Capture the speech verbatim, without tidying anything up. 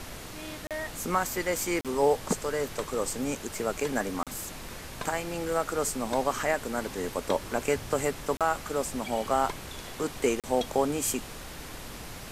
スマッシュレシーブをストレートクロスに打ち分けになります。タイミングがクロスの方が速くなるということ、ラケットヘッドがクロスの方が打っている方向にしっ